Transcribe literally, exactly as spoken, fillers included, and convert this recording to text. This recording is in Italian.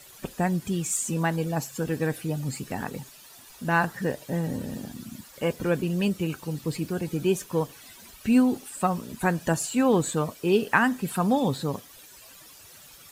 importantissima nella storiografia musicale. Bach eh, è probabilmente il compositore tedesco più fa- fantasioso e anche famoso